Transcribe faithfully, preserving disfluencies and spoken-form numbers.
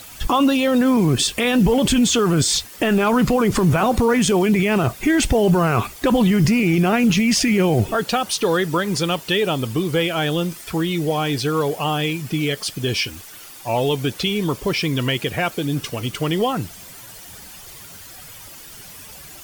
On the air news and bulletin service. And now reporting from Valparaiso, Indiana, here's Paul Brown, W D nine G C O. Our top story brings an update on the Bouvet Island three Y zero I D expedition. All of the team are pushing to make it happen in twenty twenty-one.